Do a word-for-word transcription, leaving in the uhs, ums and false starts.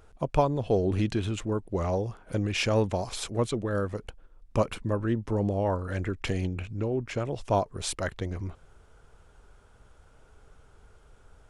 Upon the whole, he did his work well, and Michel Voss was aware of it, but Marie Bromar entertained no gentle thought respecting him.